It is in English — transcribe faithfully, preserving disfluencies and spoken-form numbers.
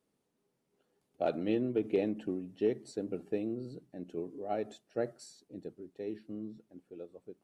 But Min began to reject simple things and to write tracts, interpretations, and philosophical